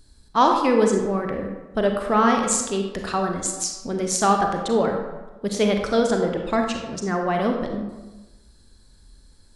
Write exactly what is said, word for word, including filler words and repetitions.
All here was in order, but a cry escaped the colonists when they saw that the door, which they had closed on their departure, was now wide open.